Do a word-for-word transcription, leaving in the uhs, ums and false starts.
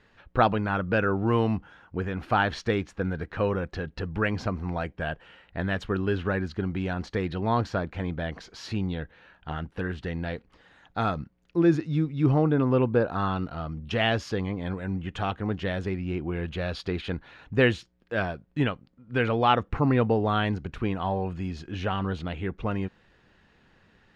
Probably not a better room within five states than the Dakota to, to bring something like that. And that's where Liz Wright is going to be on stage alongside Kenny Banks Senior on Thursday night. Um, Liz, you, you honed in a little bit on um, jazz singing, and, and you're talking with Jazz eighty-eight. We're a jazz station. There's, uh, you know, there's a lot of permeable lines between all of these genres, and I hear plenty of